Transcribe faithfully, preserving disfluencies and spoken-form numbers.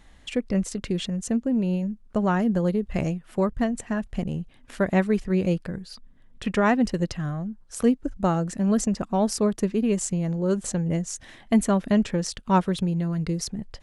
District institutions simply mean the liability to pay fourpence halfpenny for every three acres, to drive into the town, sleep with bugs, and listen to all sorts of idiocy and loathsomeness and self-interest offers me no inducement.